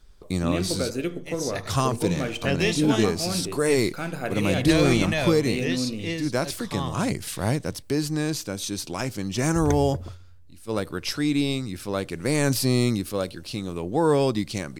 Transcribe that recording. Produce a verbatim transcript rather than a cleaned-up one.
You know, this is, it's confident. I'm going to do this. This is great. What am I doing? I'm quitting. Dude, that's freaking calm. Life, right? That's business. That's just life in general. You feel like retreating. You feel like advancing. You feel like you're king of the world. You can't